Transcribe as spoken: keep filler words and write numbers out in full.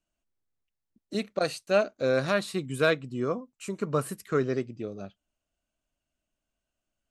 İlk başta e, her şey güzel gidiyor. Çünkü basit köylere gidiyorlar.